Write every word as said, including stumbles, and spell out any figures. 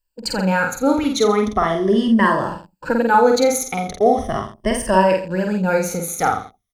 To announce, we'll be joined by Lee Maller, criminologist and author. This guy really knows his stuff.